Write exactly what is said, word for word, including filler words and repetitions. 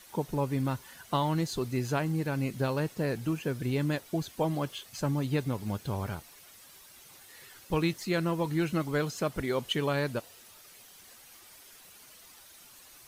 zrakoplovima, a oni su dizajnirani da lete duže vrijeme uz pomoć samo jednog motora. Policija Novog Južnog Velsa priopćila je da